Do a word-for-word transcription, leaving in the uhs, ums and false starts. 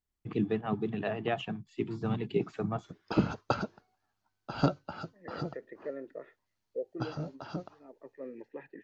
مشاكل بينها وبين الاهلي عشان تسيب الزمالك يكسب مثلا. انت بتتكلم صح، هو كل واحد بيلعب اصلا لمصلحه